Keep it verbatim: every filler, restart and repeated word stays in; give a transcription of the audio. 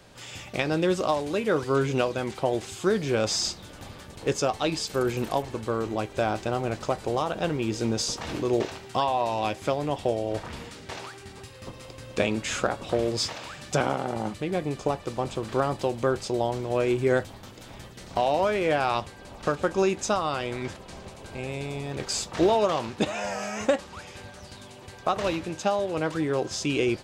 And then there's a later version of them called Frigus. It's an ice version of the bird like that. And I'm going to collect a lot of enemies in this little... Oh, I fell in a hole. Dang trap holes. Duh. Maybe I can collect a bunch of Brontoberts along the way here. Oh yeah, perfectly timed. And explode them. By the way, you can tell whenever you'll see a